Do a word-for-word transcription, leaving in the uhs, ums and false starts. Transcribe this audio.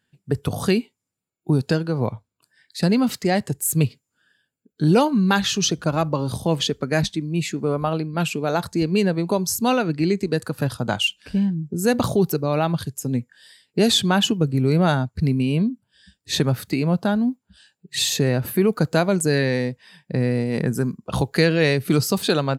בתוכי הוא יותר גבוה. כשאני מפתיעה את עצמי, לא משהו שקרה ברחוב שפגשתי מישהו ואמר לי משהו והלכתי ימינה במקום שמאלה וגיליתי בית קפה חדש. כן. זה בחוץ, זה בעולם החיצוני. יש משהו בגילויים הפנימיים שמפתיעים אותנו, שאפילו כתב על זה איזה חוקר פילוסוף של המדע